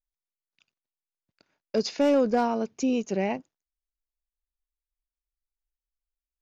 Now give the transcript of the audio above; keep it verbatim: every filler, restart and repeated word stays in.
It feodale tiidrek.